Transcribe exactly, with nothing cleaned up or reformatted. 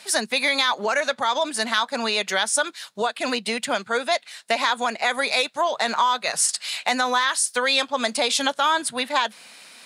and figuring out what are the problems and how can we address them, what can we do to improve it. They have one every April and August. And the last three implementation-a-thons, we've had